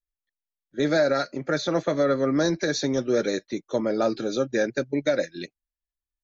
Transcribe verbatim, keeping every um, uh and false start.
Rivera impressionò favorevolmente e segnò due reti, come l'altro esordiente Bulgarelli.